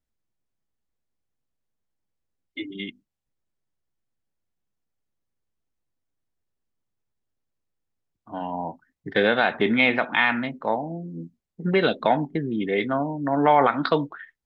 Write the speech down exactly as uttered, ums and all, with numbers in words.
chị Ồ, thì thật ra là Tiến nghe giọng An ấy có không biết là có một cái gì đấy nó nó lo lắng không,